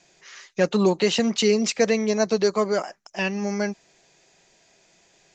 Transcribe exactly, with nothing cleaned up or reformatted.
या तो location change करेंगे ना, तो देखो अभी एंड मोमेंट